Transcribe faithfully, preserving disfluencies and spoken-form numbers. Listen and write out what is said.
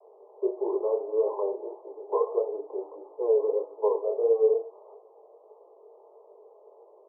People not hear my issues about what we can decide whether it's about another way.